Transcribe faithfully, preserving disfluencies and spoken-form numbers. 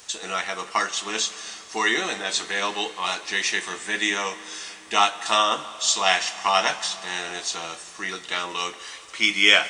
And I have a parts list for you, and that's available at j schaefer video dot com slash products, and it's a free download P D F.